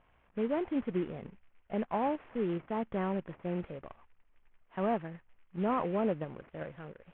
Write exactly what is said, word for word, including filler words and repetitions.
They went into the inn, and all three sat down at the same table. However, not one of them was very hungry.